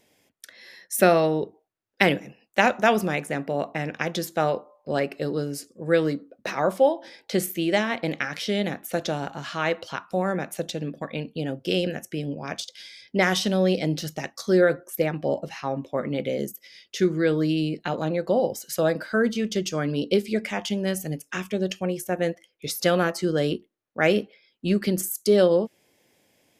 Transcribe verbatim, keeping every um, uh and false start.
So anyway, that that was my example, and I just felt like it was really powerful to see that in action at such a, a high platform, at such an important, you know, game that's being watched nationally, and just that clear example of how important it is to really outline your goals. So I encourage you to join me. If you're catching this and it's after the twenty-seventh, you're still not too late, right? You can still